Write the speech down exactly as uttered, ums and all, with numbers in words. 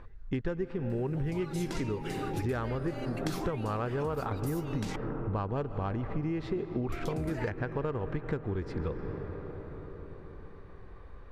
এটা দেখে মন ভেঙে গিয়েছিল যে আমাদের কুকুরটা মারা যাওয়ার আগে অবধি বাবার বাড়ি ফিরে এসে ওর সঙ্গে দেখা করার অপেক্ষা করেছিল।